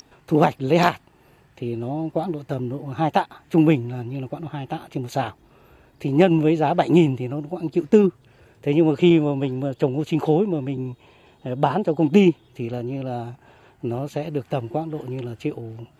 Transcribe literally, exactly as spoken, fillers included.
thu hoạch lấy hạt thì nó quãng độ tầm độ hai tạ, trung bình là như là quãng độ hai tạ trên một sào. Thì nhân với giá bảy nghìn thì nó quãng triệu tư. Thế nhưng mà khi mà mình mà trồng ngô sinh khối mà mình bán cho công ty thì là như là nó sẽ được tầm quãng độ như là triệu